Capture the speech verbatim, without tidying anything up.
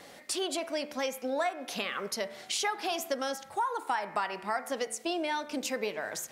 strategically placed leg cam to showcase the most qualified body parts of its female contributors.